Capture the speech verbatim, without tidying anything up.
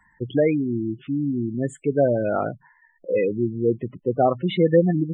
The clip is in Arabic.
بتلاقي في ناس كده انت تعرفيش هي دايما